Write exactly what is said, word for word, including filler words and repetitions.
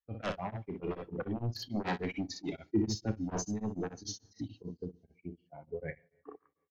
Za války byl jako berlínský mládežnický aktivista vězněn v nacistických koncentračních táborech.